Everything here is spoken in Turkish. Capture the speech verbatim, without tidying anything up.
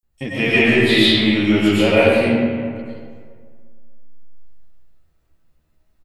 Devlet değişimini gözler erken.